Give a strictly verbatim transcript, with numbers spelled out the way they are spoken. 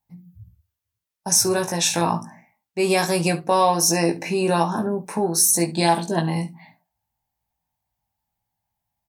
و صورتش را به یقه باز پیراهن و پوست گردن